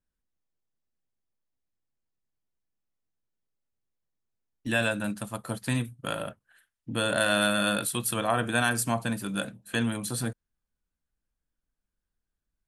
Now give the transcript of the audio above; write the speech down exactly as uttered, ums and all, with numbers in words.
لا لا، ده انت فكرتني ب ب آه، صوت بالعربي ده انا عايز اسمعه تاني، صدقني فيلم مسلسل.